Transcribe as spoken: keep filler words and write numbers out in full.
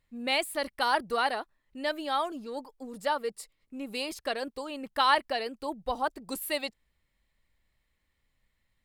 ਮੈਂ ਸਰਕਾਰ ਦੁਆਰਾ ਨਵਿਆਉਣਯੋਗ ਊਰਜਾ ਵਿੱਚ ਨਿਵੇਸ਼ ਕਰਨ ਤੋਂ ਇਨਕਾਰ ਕਰਨ ਤੋਂ ਬਹੁਤ ਗੁੱਸੇ ਵਿੱਚ